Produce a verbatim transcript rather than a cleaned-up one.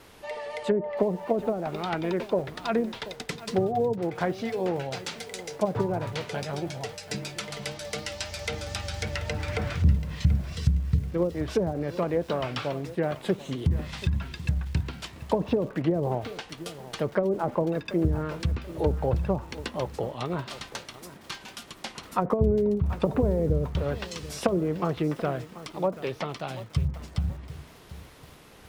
所以古古早人啊，安尼咧讲，啊你无学无开始学哦，到这个就无大家讲话。我从细汉就住伫大龙帮遮出世，国小毕业吼，就到阮阿公迄边啊学古纸、学古红啊。阿公十八个就就创立万兴斋，我第三代。